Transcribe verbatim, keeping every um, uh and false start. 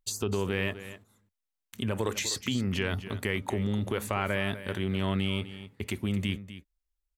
dove il lavoro ci spinge, ok, comunque a fare riunioni e che quindi